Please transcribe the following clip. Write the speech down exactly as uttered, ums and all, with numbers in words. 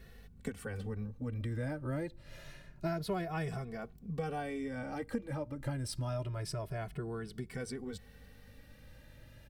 good friends wouldn't wouldn't do that, right? Um, so I, I hung up, but I uh, I couldn't help but kind of smile to myself afterwards, because it was